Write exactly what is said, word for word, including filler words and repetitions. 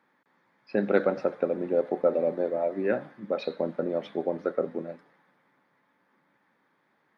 Sempre he pensat que la millor època de la meva àvia va ser quan tenia els fogons de carbonet.